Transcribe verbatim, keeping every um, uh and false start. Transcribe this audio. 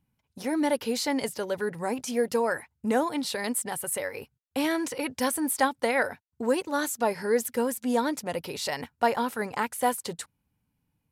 Your medication is delivered right to your door. No insurance necessary. And it doesn't stop there. Weight Loss by Hers goes beyond medication by offering access to